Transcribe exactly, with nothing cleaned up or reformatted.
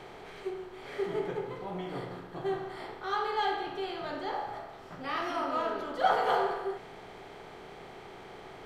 अमिलो अमिलो के के भन्छ नानो गर्छु